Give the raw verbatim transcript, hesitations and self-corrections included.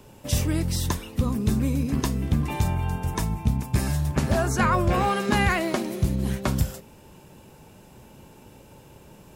Tricks for me, 'cause I want a man